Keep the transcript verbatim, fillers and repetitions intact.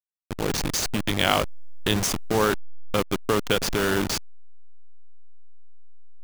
voices speaking out in support of the protesters